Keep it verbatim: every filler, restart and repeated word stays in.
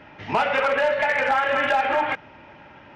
मध्य प्रदेश का किसान भी जागरूक